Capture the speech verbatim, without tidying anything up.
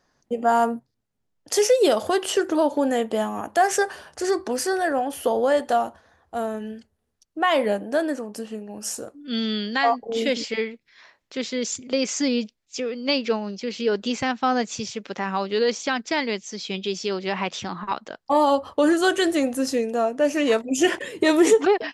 一般其实也会去客户那边啊，但是就是不是那种所谓的嗯卖人的那种咨询公司。嗯，那确实就是类似于就是那种就是有第三方的，其实不太好。我觉得像战略咨询这些，我觉得还挺好的。哦，我是做正经咨询的，但是也不是也不是。